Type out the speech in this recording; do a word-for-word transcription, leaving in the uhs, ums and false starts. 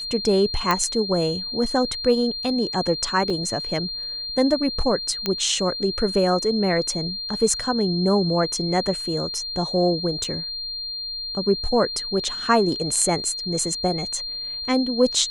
after day passed away without bringing any other tidings of him than the report which shortly prevailed in Meryton of his coming no more to Netherfield the whole winter. A report which highly incensed Missus Bennet, and which